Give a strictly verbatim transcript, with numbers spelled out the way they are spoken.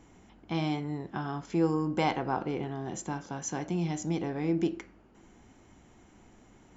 and uh, feel bad about it and all that stuff lah so I think it has made a very big